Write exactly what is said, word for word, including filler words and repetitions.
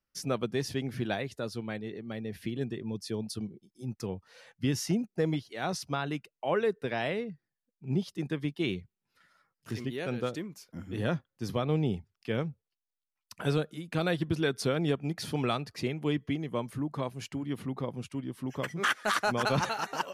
aber deswegen vielleicht also meine, meine fehlende Emotion zum Intro. Wir sind nämlich erstmalig alle drei nicht in der W G. Das Premiere, liegt an der, stimmt. Ja, das war noch nie. Gell? Also ich kann euch ein bisschen erzählen, ich habe nichts vom Land gesehen, wo ich bin. Ich war am Flughafen, Studio, Flughafen, Studio, Flughafen.